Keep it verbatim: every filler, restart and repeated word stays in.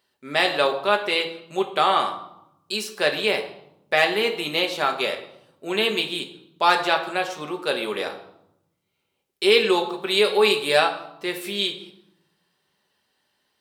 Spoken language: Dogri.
में लौह्का ते मुट्टा आं, इस करियै पैह्ले दिनै शा गै उ'नें मिगी पज आखना शुरू करी ओड़ेआ। एह् लोकप्रिय होई गेआ ते फ्ही